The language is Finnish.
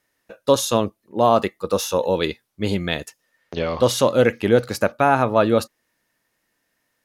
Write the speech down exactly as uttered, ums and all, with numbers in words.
Tossa on laatikko, tossa on ovi, mihin meet. Joo. Tossa on örkki, lyötkö sitä päähän vai juosta?